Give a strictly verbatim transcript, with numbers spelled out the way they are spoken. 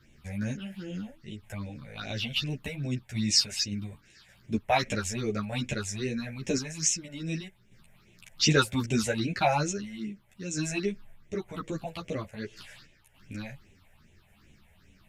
né? Uhum. Então, a gente não tem muito isso, assim, do, do pai trazer ou da mãe trazer, né? Muitas vezes esse menino, ele tira as dúvidas ali em casa e, e às vezes ele procura por conta própria, né?